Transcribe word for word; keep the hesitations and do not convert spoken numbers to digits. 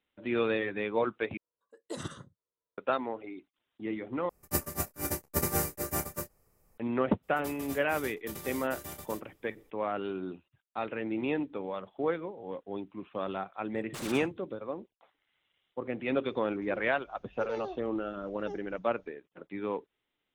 partido de, de golpes y tratamos y, y ellos no. No es tan grave el tema con respecto al, al rendimiento o al juego o, o incluso a la, al merecimiento, perdón, porque entiendo que con el Villarreal, a pesar de no ser una buena primera parte, el partido